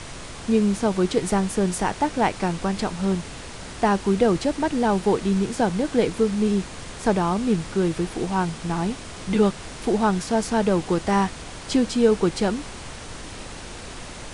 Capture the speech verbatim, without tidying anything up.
Nhưng so với chuyện Giang Sơn xã tắc lại càng quan trọng hơn. Ta cúi đầu chớp mắt lau vội đi những giọt nước lệ vương mi, sau đó mỉm cười với phụ hoàng, nói: Được. Phụ hoàng xoa xoa đầu của ta, chiêu chiêu của trẫm.